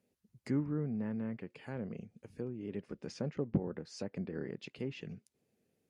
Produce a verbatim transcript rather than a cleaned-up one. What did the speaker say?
Guru Nanak Academy affiliated with the Central Board of Secondary Education.